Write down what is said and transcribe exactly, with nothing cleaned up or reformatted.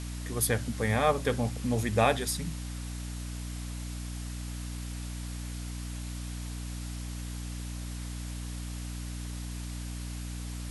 que você acompanhava? Tem alguma novidade assim?